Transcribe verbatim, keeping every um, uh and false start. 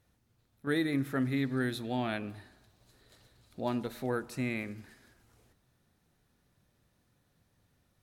Reading from Hebrews one, one to fourteen.